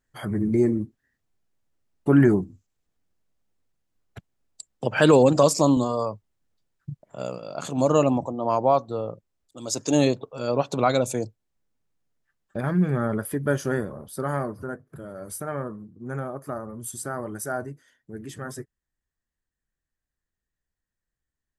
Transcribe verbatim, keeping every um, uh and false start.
بالليل، كل يوم. طب حلو. هو انت اصلا آه، آه، اخر مره لما كنا مع بعض، آه، لما سبتني آه، رحت بالعجله فين؟ يا عم ما لفيت بقى شوية بصراحة، قلت لك آه، أصل أنا إن أنا أطلع نص ساعة ولا ساعة دي ما تجيش معايا سكة.